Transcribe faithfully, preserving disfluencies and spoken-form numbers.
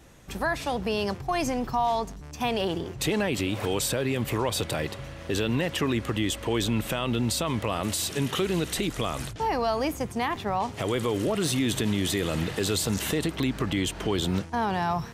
Controversial being a poison called ten eighty. ten eighty, or sodium fluorocetate, is a naturally produced poison found in some plants, including the tea plant. Oh, well, at least it's natural. However, what is used in New Zealand is a synthetically produced poison. Oh, no.